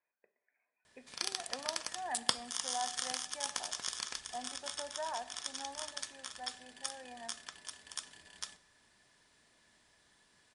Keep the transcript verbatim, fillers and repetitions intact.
It's been a long time since she last played Gearbox, and because of that, she no longer feels like retiring as